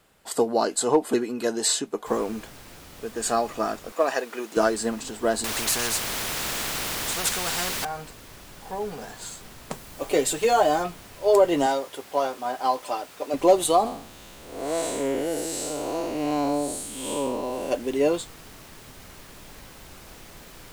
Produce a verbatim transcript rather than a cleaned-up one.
of the white, so hopefully we can get this super chromed with this Alclad. I've gone ahead and glued the eyes in, which is just resin pieces. So let's go ahead and chrome this. Okay, so here I am, all ready now to apply my Alclad. Got my gloves on. Videos.